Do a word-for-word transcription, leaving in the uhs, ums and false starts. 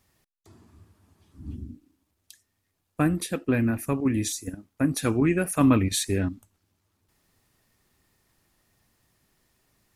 Panxa plena fa bullícia; panxa buida fa malícia.